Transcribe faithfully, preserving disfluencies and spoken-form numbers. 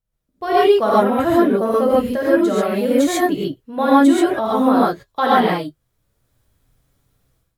ପରି କର୍ମଠ ଲୋକଙ୍କ ଭିତରୁ ଜଣେ ହେଉଛନ୍ତି ମଞ୍ଜୁର ଅହମଦ ଅଲାଇ।